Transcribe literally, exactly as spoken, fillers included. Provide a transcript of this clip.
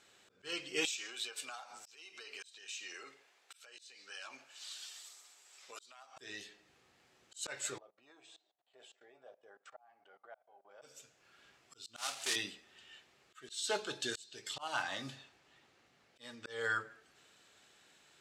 big issues, if not the biggest issue facing them, was not the sexual abuse history that they're trying to grapple with, was not the precipitous decline in their